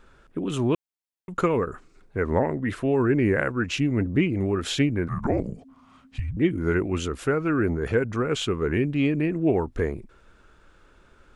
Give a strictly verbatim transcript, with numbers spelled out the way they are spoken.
It was a little of color, and long before any average human being would have seen it at all, he knew that it was a feather in the headdress of an Indian in war paint.